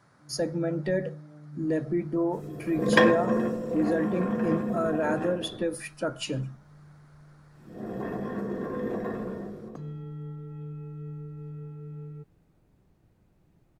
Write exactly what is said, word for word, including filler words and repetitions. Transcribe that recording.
Segmented lepidotrichia, resulting in a rather stiff structure.